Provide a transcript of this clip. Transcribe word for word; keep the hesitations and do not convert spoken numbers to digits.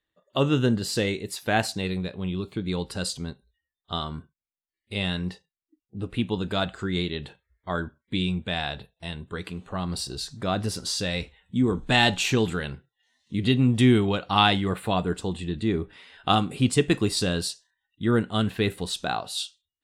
other than to say it's fascinating that when you look through the Old Testament, um, and the people that God created are being bad and breaking promises, God doesn't say, you are bad children. You didn't do what I, your father, told you to do. Um, he typically says, you're an unfaithful spouse.